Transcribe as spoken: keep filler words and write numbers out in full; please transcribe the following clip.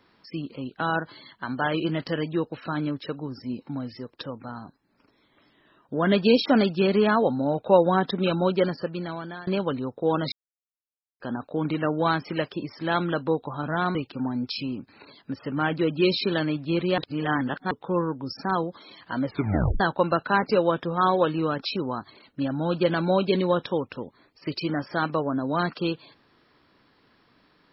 C A R ambayo inatarajiwa kufanya uchaguzi mwezi Oktoba. Wanajeshi wa Nigeria wameokoa watu mia moja na sabini na wanane waliokuwa na kana kundi la uasi la Kiislamu la Boko Haram ikimwa nchi. Msemaji wa jeshi la Nigeria Lilanda Kur Gusau amesema kwamba kati ya watu hao walioachiwa mia moja na moja ni watoto, sitini na saba wanawake